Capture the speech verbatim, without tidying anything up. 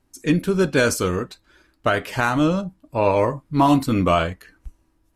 into the desert by camel or mountain bike.